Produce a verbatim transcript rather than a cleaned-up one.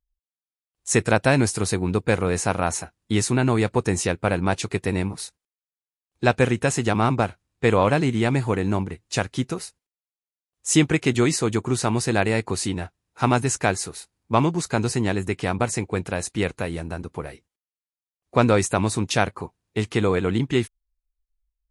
Se trata de nuestro segundo perro de esa raza, y es una novia potencial para el macho que tenemos. La perrita se llama Ámbar, pero ahora le iría mejor el nombre, Charquitos. Siempre que yo y Soyo cruzamos el área de cocina, jamás descalzos, vamos buscando señales de que Ámbar se encuentra despierta y andando por ahí. Cuando avistamos un charco, el que lo ve lo limpia y